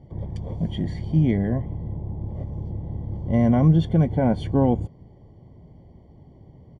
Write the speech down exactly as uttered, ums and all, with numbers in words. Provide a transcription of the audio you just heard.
which is here. And I'm just going to kind of scroll